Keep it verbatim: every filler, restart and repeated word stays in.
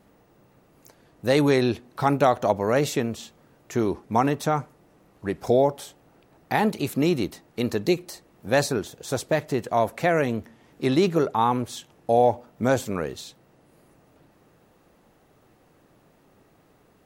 They will conduct operations to monitor, report, and, if needed, interdict vessels suspected of carrying illegal arms or mercenaries.